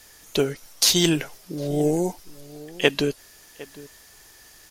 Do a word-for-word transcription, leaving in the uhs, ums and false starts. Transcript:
de Killua et de